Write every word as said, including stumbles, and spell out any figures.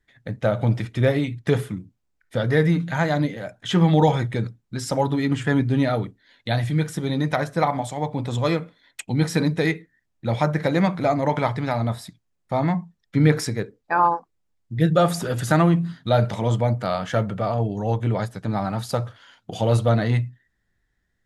انت كنت في ابتدائي طفل، في اعدادي ها يعني شبه مراهق كده، لسه برضو ايه مش فاهم الدنيا قوي. يعني في ميكس بين ان انت عايز تلعب مع صحابك وانت صغير، وميكس ان انت ايه، لو حد كلمك لا انا راجل هعتمد على نفسي. فاهمه؟ في ميكس كده. اه. جيت بقى في في ثانوي، لا انت خلاص بقى انت شاب بقى وراجل وعايز تعتمد على نفسك، وخلاص بقى انا ايه،